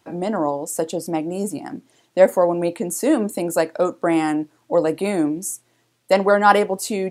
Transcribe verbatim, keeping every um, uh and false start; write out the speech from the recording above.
minerals such as magnesium. Therefore, when we consume things like oat bran or legumes, then we're not able to